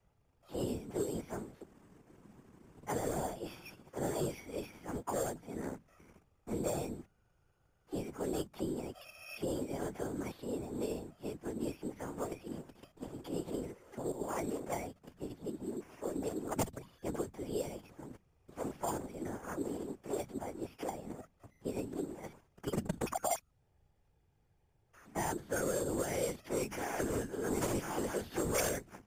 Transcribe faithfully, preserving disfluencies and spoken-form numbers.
he's doing some, I don't know if, I don't know if it's some chords, you know, and then he's connecting, like, change the auto machine, and then he's producing some voice, he, he, he's so wild, like, he, he's so damn able to hear, like, some, some songs, you know, I'm really impressed by this guy, you know, he's a genius. Absolute waste, because this is to work.